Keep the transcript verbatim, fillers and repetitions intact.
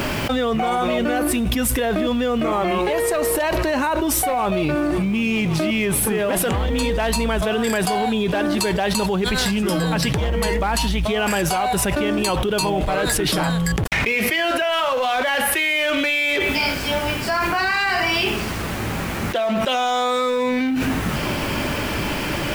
Meu nome não é assim que escreve o meu nome. Esse é o certo, errado some. Me disse eu. Essa não é minha idade, nem mais velho, nem mais novo. Minha idade de verdade, não vou repetir de novo. Achei que era mais baixo, achei que era mais alto. Essa aqui é a minha altura, vamos parar de ser chato. If you don't wanna see me dancing with somebody, tum tum.